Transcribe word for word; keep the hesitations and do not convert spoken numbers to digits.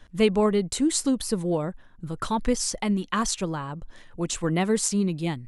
They boarded two sloops of war, the Compass and the Astrolabe, which were never seen again.